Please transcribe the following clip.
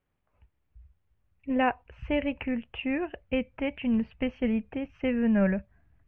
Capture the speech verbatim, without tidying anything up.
La sériculture était une spécialité cévenole.